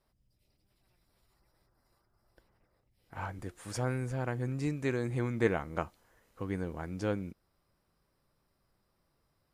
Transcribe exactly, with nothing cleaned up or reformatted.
아, 근데 부산 사람 현지인들은 해운대를 안 가. 거기는 완전